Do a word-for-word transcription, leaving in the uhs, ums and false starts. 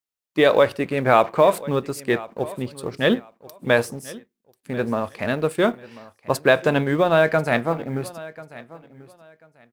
der euch die GmbH abkauft, nur das geht oft nicht so schnell. Meistens findet man auch keinen dafür. Was bleibt einem über? Naja, ganz einfach, ihr müsst